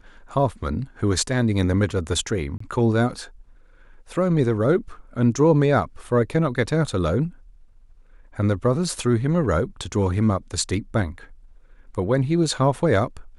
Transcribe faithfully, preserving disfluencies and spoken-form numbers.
Halfman, who was standing in the middle of the stream, called out, "Throw me the rope and draw me up, for I cannot get out alone." And the brothers threw him a rope to draw him up the steep bank. But when he was halfway up,